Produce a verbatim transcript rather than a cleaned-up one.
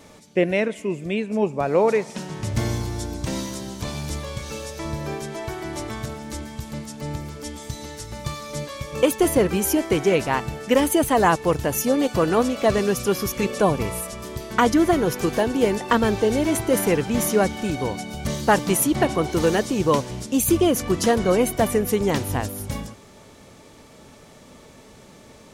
tener sus mismos valores. Este servicio te llega gracias a la aportación económica de nuestros suscriptores. Ayúdanos tú también a mantener este servicio activo. Participa con tu donativo y sigue escuchando estas enseñanzas.